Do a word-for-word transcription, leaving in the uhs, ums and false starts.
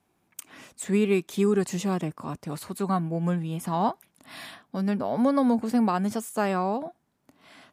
주의를 기울여 주셔야 될 것 같아요. 소중한 몸을 위해서. 오늘 너무너무 고생 많으셨어요.